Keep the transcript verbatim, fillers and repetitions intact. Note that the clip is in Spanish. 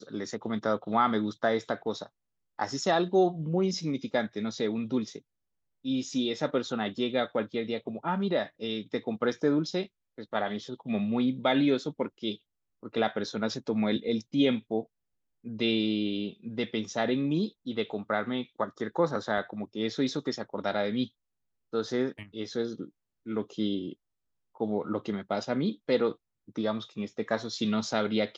les he comentado como, ah, me gusta esta cosa. Así sea algo muy insignificante, no sé, un dulce. Y si esa persona llega cualquier día como, ah, mira, eh, te compré este dulce, pues para mí eso es como muy valioso porque, porque la persona se tomó el, el tiempo de, de pensar en mí y de comprarme cualquier cosa. O sea, como que eso hizo que se acordara de mí. Entonces, Sí. eso es lo que, como lo que me pasa a mí, pero digamos que en este caso sí no sabría